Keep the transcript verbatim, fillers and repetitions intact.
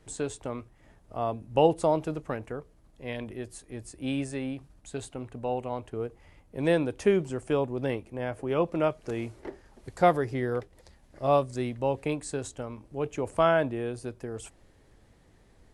system uh, bolts onto the printer, and it's it's easy system to bolt onto it. And then the tubes are filled with ink. Now, if we open up the the cover here of the bulk ink system, what you'll find is that there's